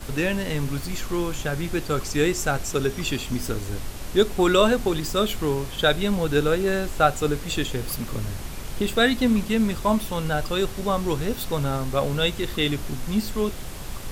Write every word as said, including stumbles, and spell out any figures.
مدرن امروزیش رو شبیه به تاکسی‌های صد سال پیشش میسازه. یا کلاه پلیساش رو شبیه مدل‌های صد سال پیشش حفظ میکنه. کشوری که میگه میخوام سنت‌های خوبم رو حفظ کنم و اونایی که خیلی خوب نیست رو